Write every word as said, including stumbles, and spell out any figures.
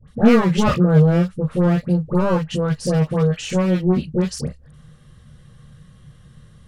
I will drop my loaf before I can gorge myself on a shredded wheat biscuit.